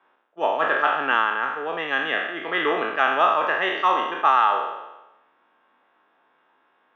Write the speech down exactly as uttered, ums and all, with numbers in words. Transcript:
เขาบอกว่าจะพัฒนานะเพราะว่าไม่งั้นเนี่ยพี่ก็ไม่รู้เหมือนกันว่าเขาจะให้เข้าอีกหรือเปล่า